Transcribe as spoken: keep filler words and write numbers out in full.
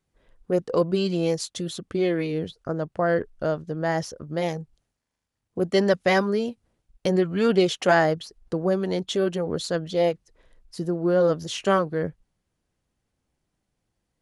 with obedience to superiors on the part of the mass of men. Within the family, in the rudish tribes, the women and children were subject to the will of the stronger.